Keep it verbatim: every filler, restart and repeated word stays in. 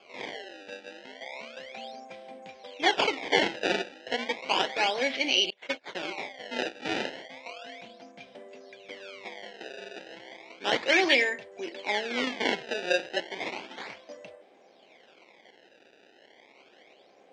Number four, under five dollars and eighty-six cents. Like earlier, we only have to look at the